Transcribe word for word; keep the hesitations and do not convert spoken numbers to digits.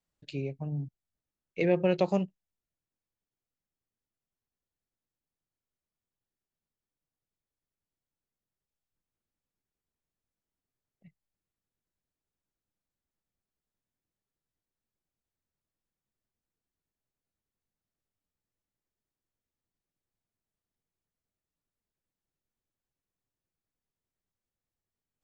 কি এখন এ ব্যাপারে তখন।